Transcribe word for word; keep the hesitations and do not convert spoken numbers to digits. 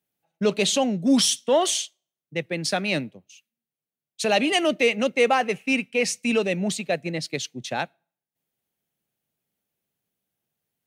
lo que son gustos de pensamientos. O sea, la Biblia no te, no te va a decir qué estilo de música tienes que escuchar.